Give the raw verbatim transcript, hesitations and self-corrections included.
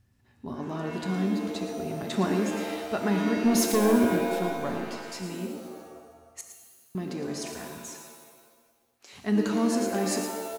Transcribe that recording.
Well, a lot of the times, particularly in my twenties, but my heart was full and it felt right to me, my dearest friends. And the causes I support